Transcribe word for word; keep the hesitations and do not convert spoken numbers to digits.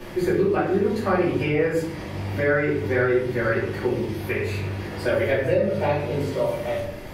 So like little tiny hairs, very, very, very cool fish. So we have them back in stock at